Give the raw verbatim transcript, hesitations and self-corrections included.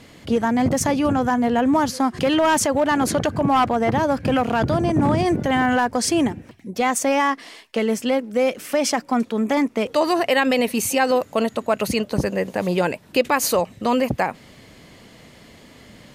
Aquí dan el desayuno, dan el almuerzo. ¿Qué lo asegura a nosotros como apoderados? Que los ratones no entren a la cocina, ya sea que el S L E C dé fechas contundentes. Todos eran beneficiados con estos cuatrocientos setenta millones. ¿Qué pasó? ¿Dónde está?